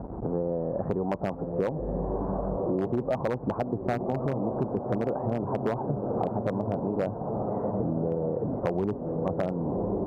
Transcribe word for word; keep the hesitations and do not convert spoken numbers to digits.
اخر يوم مثلا في الصيام، وبيبقى خلاص لحد الساعه اتناشر، ممكن تستمر احيانا لحد واحده على حسب مثلا ايه بقى اللي طولت مثلا